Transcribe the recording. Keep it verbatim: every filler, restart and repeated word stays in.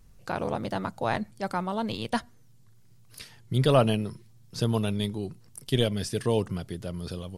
seikkailuilla, mitä mä koen, jakamalla niitä. Minkälainen semmoinen niin kuin kirjaimellisesti roadmapi tämmöisellä